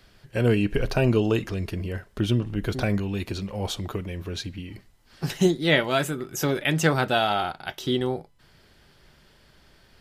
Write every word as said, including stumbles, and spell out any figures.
Anyway, you put a Tangle Lake link in here, presumably because Tangle Lake is an awesome codename for a C P U. Yeah, well, so, so Intel had a, a keynote